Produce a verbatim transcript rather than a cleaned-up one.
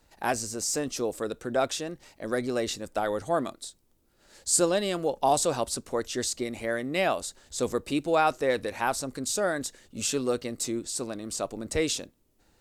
as is essential for the production and regulation of thyroid hormones. Selenium will also help support your skin, hair, and nails. So for people out there that have some concerns, you should look into selenium supplementation.